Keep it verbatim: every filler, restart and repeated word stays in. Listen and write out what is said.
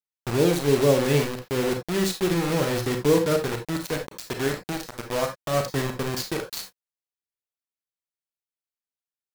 The roads were well named. There were three splitting lines. They broke up in a few seconds. The great peaks of the block tossing from the skips.